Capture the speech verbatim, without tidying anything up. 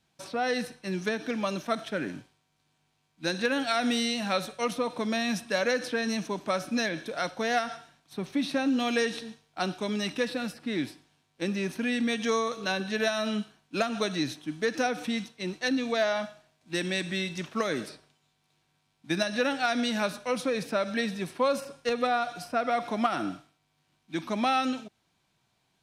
strikes in vehicle manufacturing. The Nigerian Army has also commenced direct training for personnel to acquire sufficient knowledge and communication skills in the three major Nigerian languages to better fit in anywhere they may be deployed. The Nigerian Army has also established the first ever cyber command. The command